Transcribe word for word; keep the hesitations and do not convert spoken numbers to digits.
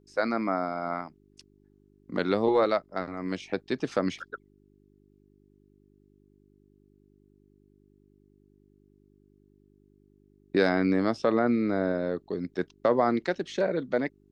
بس انا ما ما اللي هو لا انا مش حتتي فمش. يعني مثلا آه، كنت طبعا كاتب شعر البنات